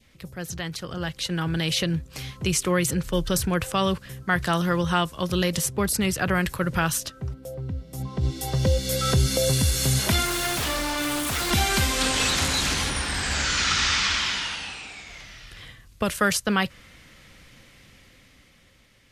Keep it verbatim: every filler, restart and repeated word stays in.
A presidential election nomination. These stories in full plus more to follow. Mark Gallagher will have all the latest sports news at around quarter past. But first, the mic.